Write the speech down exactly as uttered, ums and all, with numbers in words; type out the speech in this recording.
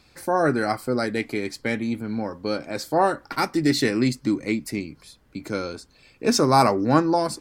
farther, I feel like they could expand it even more. But as far, I think they should at least do eight teams because it's a lot of one loss.